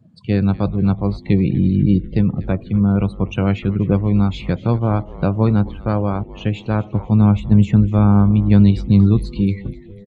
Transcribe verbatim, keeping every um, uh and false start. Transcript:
Kiedy napadły na Polskę i tym atakiem rozpoczęła się druga wojna światowa. Ta wojna trwała sześć lat, pochłonęła siedemdziesiąt dwa miliony istnień ludzkich.